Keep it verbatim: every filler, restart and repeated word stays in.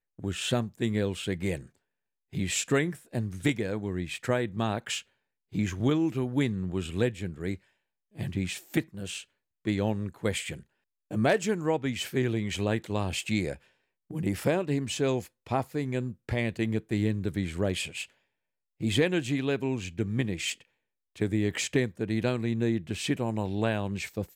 was something else again. His strength and vigour were his trademarks, his will to win was legendary, and his fitness beyond question. Imagine Robbie's feelings late last year when he found himself puffing and panting at the end of his races. His energy levels diminished to the extent that he'd only need to sit on a lounge for